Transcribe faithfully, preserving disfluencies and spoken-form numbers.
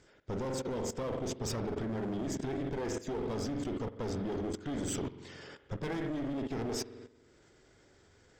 Падаць у адстаўку з пасады прэм'ер-міністра і перайсці ў апазіцыю, каб пазбегнуць крызісу. Папярэднія вынікі